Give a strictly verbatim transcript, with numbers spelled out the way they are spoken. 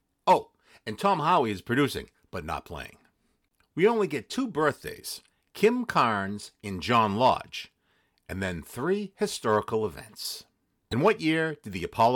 Oh, and Tom Howie is producing, but not playing. We only get two birthdays, Kim Carnes and John Lodge, and then three historical events. In what year did the Apollo